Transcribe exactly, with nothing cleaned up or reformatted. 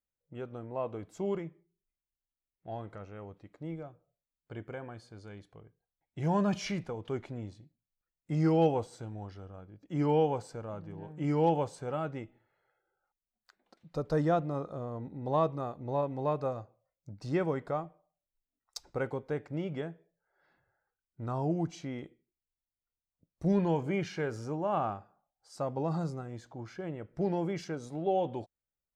jednoj mladoj curi, on kaže, evo ti knjiga, pripremaj se za ispovijed. I ona čita u toj knjizi. I ovo se može raditi, i ovo se radilo, mm. i ovo se radi. Ta, ta jadna, uh, mladna, mla, mlada djevojka preko te knjige nauči puno više zla, sablazna, iskušenje, puno više zloduha